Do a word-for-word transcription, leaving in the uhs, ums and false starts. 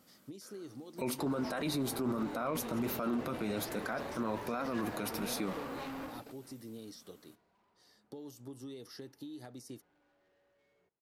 Els comentaris instrumentals també fan un paper destacat en el pla de l'orquestració.